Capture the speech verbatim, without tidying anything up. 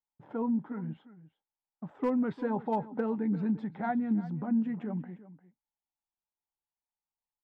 film crews. I've thrown myself off buildings into canyons, bungee jumping.